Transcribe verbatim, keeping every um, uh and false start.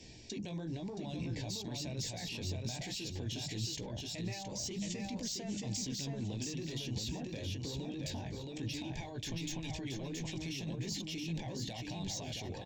Sleep Number number one in customer satisfaction with mattresses purchased in store. And now save fifty percent on Sleep Number limited edition smart bed for a limited time. For J D Power twenty twenty-three award information, visit j d power dot com slash award.